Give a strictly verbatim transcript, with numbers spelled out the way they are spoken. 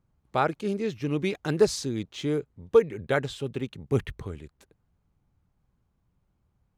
پارکہِ ہٕنٛدِس جنوٗبی انٛدس سۭتۍ چھِ بٔڑۍ ڈڈٕ سوٚدرٕکۍ بٔٹھۍ پھٔہلِتھ ۔